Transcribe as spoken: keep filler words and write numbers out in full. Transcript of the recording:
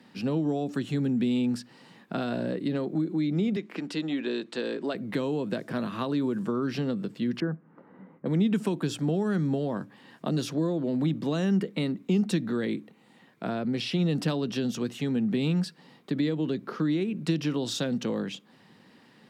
There's no role for human beings. Uh, you know, we, we need to continue to, to let go of that kind of Hollywood version of the future. And we need to focus more and more on this world when we blend and integrate uh, machine intelligence with human beings to be able to create digital centaurs